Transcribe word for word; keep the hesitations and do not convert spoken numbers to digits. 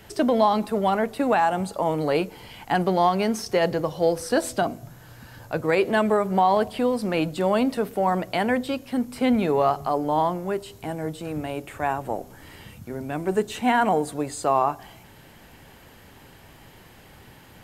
to belong to one or two atoms only and belong instead to the whole system. A great number of molecules may join to form energy continua along which energy may travel. You remember the channels we saw.